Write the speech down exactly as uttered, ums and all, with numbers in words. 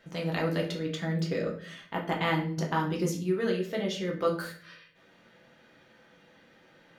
Thing that I would like to return to at the end, um, because you really you finish your book